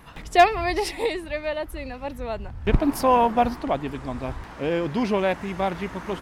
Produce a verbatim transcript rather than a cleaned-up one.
Chciałam powiedzieć, że jest rewelacyjna, bardzo ładna. Wie pan co, bardzo to ładnie wygląda. Dużo lepiej, bardziej po prostu.